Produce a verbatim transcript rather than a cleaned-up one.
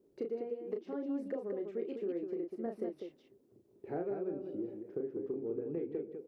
Today, the Chinese government reiterated its message. 台湾问题纯属中国的内政。